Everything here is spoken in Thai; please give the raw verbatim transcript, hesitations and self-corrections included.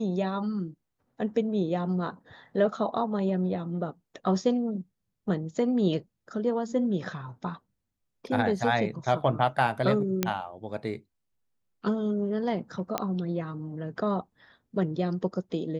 หมี่ยำมันเป็นหมี่ยำอ่ะแล้วเขาเอามายำยำแบบเอาเส้นเหมือนเส้นหมี่เขาเรียกว่าเส้นหมี่ขาวปะที่อ่ามันเป็นเส้ใช่นสีถ้าคนขาวภาคกลางก็ๆเออ เรียกหมี่ขาวปกติเออนั่นแหละเขาก็เอามายำแล้วก็เหมือนยำปกติเลย